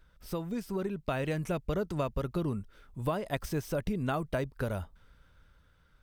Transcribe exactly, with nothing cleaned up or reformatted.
सव्हीस वरील पायऱ्यांचा परत वापर करून वाय ॲक्सेससाठी नाव टाइप करा.